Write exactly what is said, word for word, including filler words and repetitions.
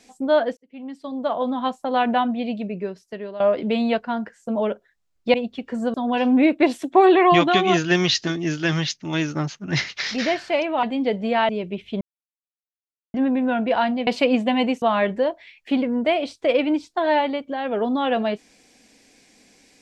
Aslında filmin sonunda onu hastalardan biri gibi gösteriyorlar. O beni yakan kısım o, ya iki kızım, umarım büyük bir spoiler oldu Yok yok, ama izlemiştim izlemiştim, o yüzden sana. bir de şey var deyince, Diğer diye bir film mi bilmiyorum, bir anne ve şey izlemediyse vardı. Filmde işte evin içinde hayaletler var. Onu aramaya